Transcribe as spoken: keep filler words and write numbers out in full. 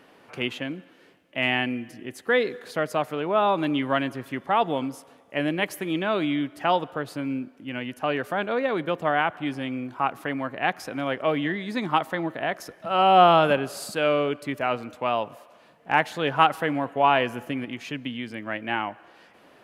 application. And it's great, it starts off really well, and then you run into a few problems. And the next thing you know, you tell the person, you know, you tell your friend, oh yeah, we built our app using Hot Framework X. And they're like, oh, you're using Hot Framework X? Oh, that is so two thousand twelve. Actually, Hot Framework Y is the thing that you should be using right now.